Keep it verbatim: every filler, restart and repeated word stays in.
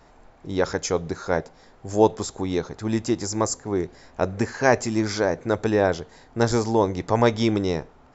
Я хочу отдыхать, в отпуск уехать, улететь из Москвы, отдыхать и лежать на пляже, на шезлонге, помоги мне.